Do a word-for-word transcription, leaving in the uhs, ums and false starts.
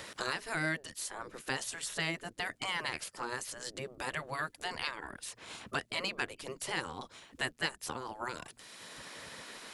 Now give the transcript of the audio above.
I've heard that some professors say that their annex classes do better work than ours, but anybody can tell that that's all right.